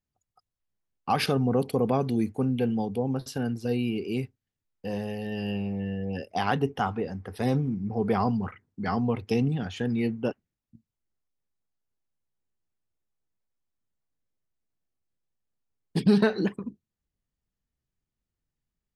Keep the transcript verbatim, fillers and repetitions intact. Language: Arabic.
عشر مرات ورا بعض، ويكون الموضوع مثلا زي ايه، آه إعادة تعبئة. أنت فاهم، هو بيعمر بيعمر تاني عشان يبدأ. لا لا.